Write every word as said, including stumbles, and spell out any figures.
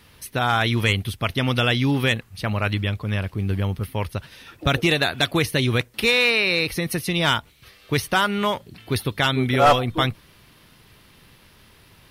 sta Juventus. Partiamo dalla Juve, siamo Radio Bianconera, quindi dobbiamo per forza partire da, da questa Juve. Che sensazioni ha quest'anno questo cambio in panchina?